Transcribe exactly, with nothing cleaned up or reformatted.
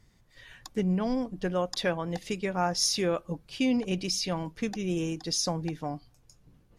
Le nom de l'auteur ne figura sur aucune édition publiée de son vivant.